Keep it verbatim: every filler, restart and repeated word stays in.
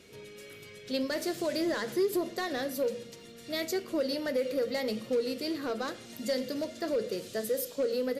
लिंबाच्या फोडी रात्री झोपताना झोपण्याच्या खोलीमध्ये ठेवल्याने खोलीतील हवा जंतुमुक्त होते, तसेच खोलीमध्ये